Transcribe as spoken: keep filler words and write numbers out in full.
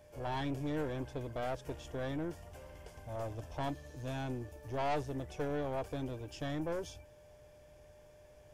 line here into the basket strainer. Uh, the pump then draws the material up into the chambers.